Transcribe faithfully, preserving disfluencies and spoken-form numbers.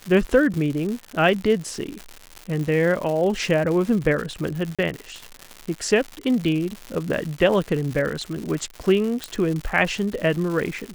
Their third meeting I did see, and there all shadow of embarrassment had vanished, except, indeed, of that delicate embarrassment which clings to impassioned admiration.